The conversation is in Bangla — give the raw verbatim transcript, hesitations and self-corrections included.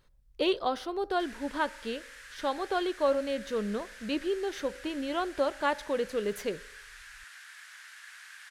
এই অসমতল ভূভাগকে সমতলীকরণের জন্য বিভিন্ন শক্তি নিরন্তর কাজ করে চলেছে।